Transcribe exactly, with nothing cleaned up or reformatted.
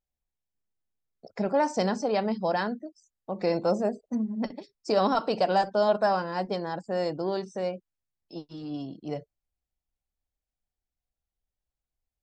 Creo que la cena sería mejor antes, porque entonces, si vamos a picar la torta, van a llenarse de dulce y, y de...